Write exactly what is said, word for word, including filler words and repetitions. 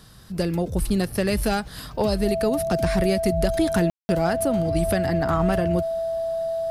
الموقوفين الثلاثة، وذلك وفق التحريات الدقيقة المجرات، مضيفا أن أعمار المت